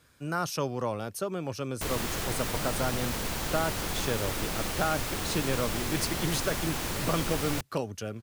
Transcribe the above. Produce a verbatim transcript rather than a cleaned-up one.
naszą rolę, co my możemy zrobić poza pokazaniem, tak się robi, a tak się nie robi, być jakimś takim bankowym coachem.